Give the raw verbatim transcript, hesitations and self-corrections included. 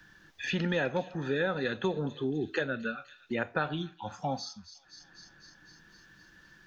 Filmé à Vancouver et à Toronto au Canada et à Paris en France.